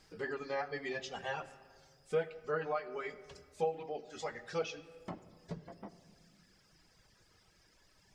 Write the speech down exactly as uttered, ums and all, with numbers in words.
The bigger than that, maybe an inch and a half thick, very lightweight, foldable, just like a cushion.